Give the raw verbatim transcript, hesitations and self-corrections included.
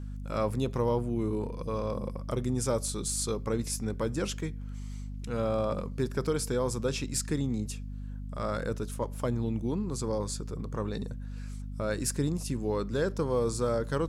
внеправовую организацию с правительственной поддержкой, перед которой стояла задача искоренить этот Фалун Гонг, называлось это направление, искоренить его. Для этого за короткий